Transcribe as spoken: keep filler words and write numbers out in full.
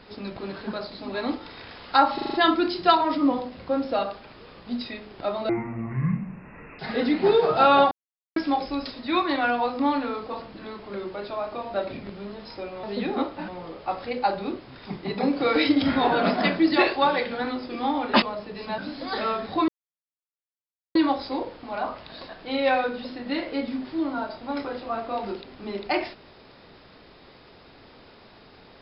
qui ne connaîtrait pas sous son vrai nom, a fait un petit arrangement, comme ça, vite fait, avant d'aller. Et du coup, euh, on a ce morceau au studio, mais malheureusement, le, le, le quatuor à cordes a pu venir seulement merveilleux, hein, après à deux. Et donc, euh, ils ont enregistré plusieurs fois avec le même instrument, les gens C D neuf. Euh, premier morceau, voilà, et euh, du C D, et du coup, on a trouvé un quatuor à cordes, mais ex